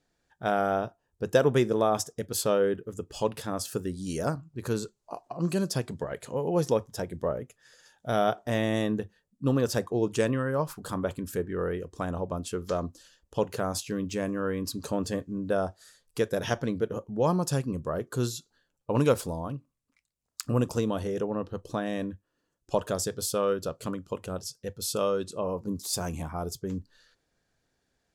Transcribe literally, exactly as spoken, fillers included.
Uh, but that'll be the last episode of the podcast for the year because I'm going to take a break. I always like to take a break. Uh, and normally I'll take all of January off. We'll come back in February. I'll plan a whole bunch of um, podcasts during January and some content and uh, get that happening. But why am I taking a break? Because I want to go flying. I want to clear my head. I want to plan podcast episodes, upcoming podcast episodes. Oh, I've been saying how hard it's been